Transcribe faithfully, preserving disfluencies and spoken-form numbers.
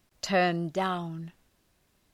turn down.